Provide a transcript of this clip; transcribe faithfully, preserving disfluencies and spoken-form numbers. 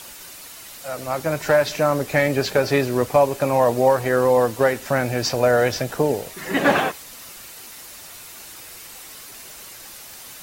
I'm not going to trash John McCain just because he's a Republican or a war hero or a great friend who's hilarious and cool.